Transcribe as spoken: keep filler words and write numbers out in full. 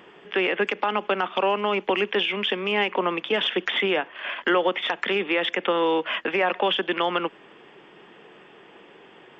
Εδώ και πάνω από ένα χρόνο οι πολίτες ζουν σε μια οικονομική ασφυξία λόγω της ακρίβειας και του διαρκώς εντυνόμενου